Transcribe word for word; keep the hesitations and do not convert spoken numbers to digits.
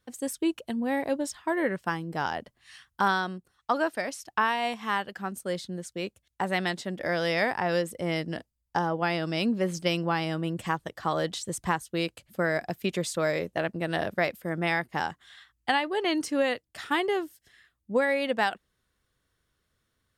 this week and where it was harder to find God. Um, I'll go first. I had a consolation this week. As I mentioned earlier, I was in uh, Wyoming, visiting Wyoming Catholic College this past week for a feature story that I'm going to write for America. And I went into it kind of worried about